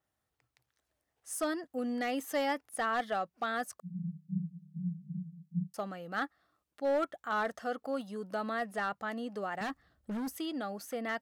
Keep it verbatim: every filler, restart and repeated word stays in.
सन् उन्नाइस सय चार र पाँचको समयमा पोर्ट आर्थरको युद्धमा जापानीद्वारा रुसी नौसेनाको